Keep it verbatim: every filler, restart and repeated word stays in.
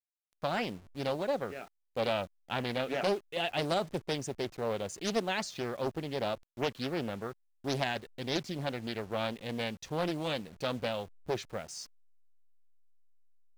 fine, you know, whatever. Yeah. But, uh, I mean, uh, yeah. they, I, I love the things that they throw at us. Even last year, opening it up, Rick, you remember, we had an eighteen hundred meter run and then twenty-one dumbbell push press.